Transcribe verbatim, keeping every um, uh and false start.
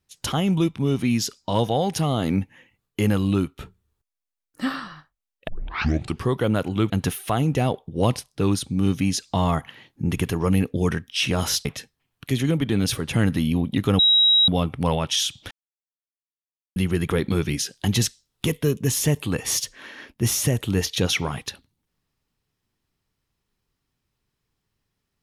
time loop movies of all time in a loop. To program that loop and to find out what those movies are and to get the running order just right. Because you're going to be doing this for eternity. You, you're going to want, want to watch really, really great movies and just get the, the set list, the set list just right.